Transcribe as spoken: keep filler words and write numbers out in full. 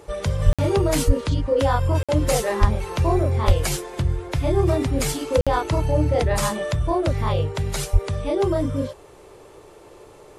Hello मंजूर जी, कोई आपको फोन कर रहा है, फोन उठाए। हेलो मंजूर जी, कोई आपको फोन कर रहा है, फोन उठाए। हेलो मंजूर